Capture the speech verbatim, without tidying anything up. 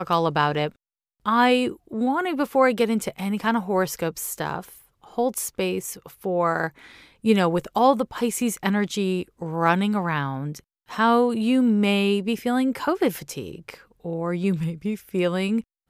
all about it. I want to, before I get into any kind of horoscope stuff, hold space for, you know, with all the Pisces energy running around, how you may be feeling COVID fatigue, or you may be feeling